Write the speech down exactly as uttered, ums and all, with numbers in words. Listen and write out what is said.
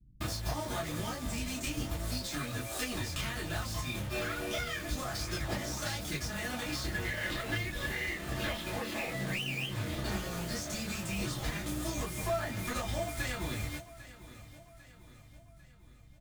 All on one D V D featuring the famous Cat and Mouse team, plus the best sidekicks in animation. This D V D is packed full of fun for the whole family.